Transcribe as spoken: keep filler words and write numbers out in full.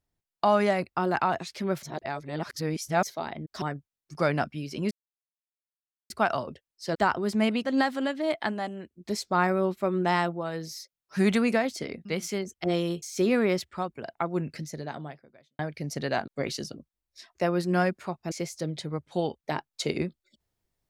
Oh yeah, I like I can remember that I really like so that's fine. Kind of grown up using. It's quite old. So that was maybe the level of it. And then the spiral from there was, who do we go to? Mm-hmm. This is a serious problem. I wouldn't consider that a microaggression. I would consider that racism. There was no proper system to report that to.